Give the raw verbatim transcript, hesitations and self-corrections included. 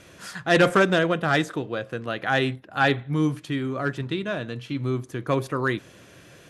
I had a friend that I went to high school with, and like I I moved to Argentina, and then she moved to Costa Rica.